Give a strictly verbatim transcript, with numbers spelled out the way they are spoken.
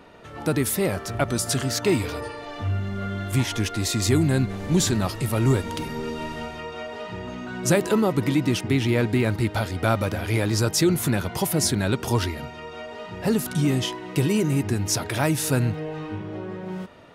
dat de Pferd etwas zu riskieren. Wichtige Decisionen müssen nach evaluiert gehen. Seit immer begleitet B G L B N P Paribas bei der Realisation von ihren professionellen Projekten. Helft ihr, Gelegenheiten zu ergreifen